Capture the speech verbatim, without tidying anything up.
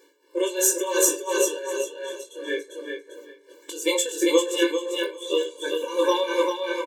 różne sytuacje, człowiek, człowiek, przez większość tygodnia planowałem